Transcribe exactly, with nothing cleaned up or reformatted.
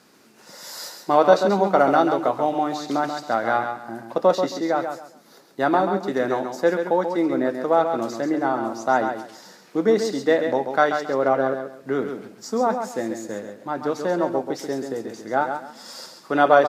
まあ、私の方から何度か訪問しましたが、今年しがつ、山口でのセルコーチングネットワークのセミナーの際、宇部市で牧会しておられる津脇先生、まあ、女性の牧師先生ですが、船林